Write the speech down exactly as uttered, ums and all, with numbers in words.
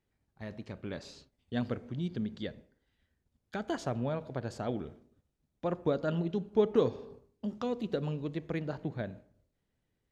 ayat tiga belas yang berbunyi demikian. Kata Samuel kepada Saul, perbuatanmu itu bodoh, engkau tidak mengikuti perintah Tuhan.